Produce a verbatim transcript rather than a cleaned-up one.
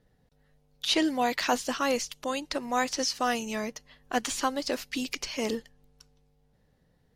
Chilmark has the highest point on Martha's Vineyard, at the summit of Peaked Hill.